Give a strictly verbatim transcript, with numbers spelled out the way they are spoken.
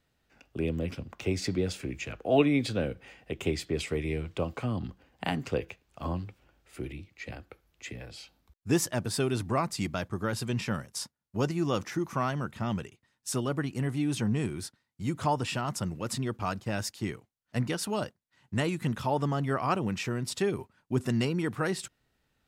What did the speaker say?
Liam Maitland, K C B S Food Chat. All you need to know at k c b s radio dot com and click on Foodie Chap. Cheers. This episode is brought to you by Progressive Insurance. Whether you love true crime or comedy, celebrity interviews or news, you call the shots on what's in your podcast queue. And guess what? Now you can call them on your auto insurance too with the Name Your Price.